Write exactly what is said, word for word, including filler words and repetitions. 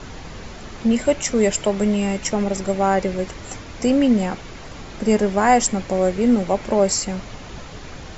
Не хочу я, чтобы ни о чем разговаривать. Ты меня прерываешь наполовину в вопросе.